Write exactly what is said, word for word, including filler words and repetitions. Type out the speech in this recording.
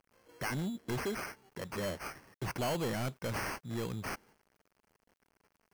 dann ist es der Jazz. Ich glaube ja, dass wir uns